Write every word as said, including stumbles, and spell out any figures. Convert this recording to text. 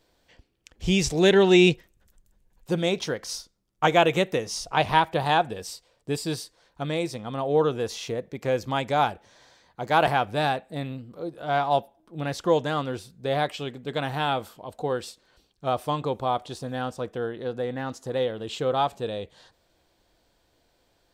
He's literally the Matrix. I got to get this. I have to have this. This is amazing. I'm going to order this shit because, my God, I got to have that. And I'll when I scroll down, there's they actually they're going to have, of course, uh, Funko Pop just announced like they're they announced today or they showed off today.